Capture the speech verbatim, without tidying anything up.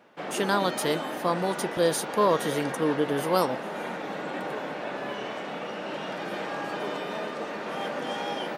Functionality for multiplayer support is included as well.